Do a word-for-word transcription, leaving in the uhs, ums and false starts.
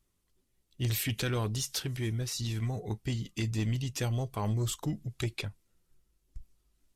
Il fut alors distribué massivement aux pays aidés militairement par Moscou ou Pékin.